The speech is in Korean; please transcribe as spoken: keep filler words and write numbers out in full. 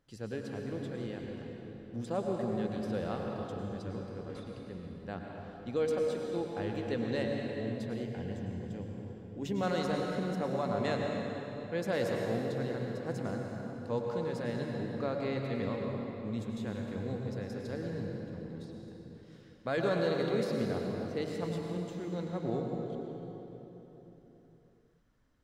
기사들 자비로 처리해야 합니다. 무사고 경력이 있어야 더 좋은 회사로 들어갈 수 있기 때문입니다. 이걸 사측도 알기 때문에 보험 처리 안 해주는 거죠. 오십만 원 이상 큰 사고가 나면 회사에서 보험 처리하면서 하지만 더 큰 회사에는 못 가게 되며 운이 좋지 않을 경우 회사에서 잘리는 경우도 있습니다. 말도 안 되는 게 또 있습니다. 세 시 삼십 분 출근하고